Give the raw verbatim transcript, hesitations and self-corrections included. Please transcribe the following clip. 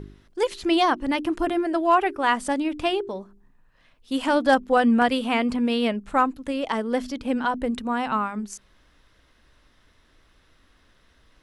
Lift me up, and I can put him in the water glass on your table." He held up one muddy hand to me, and promptly I lifted him up into my arms.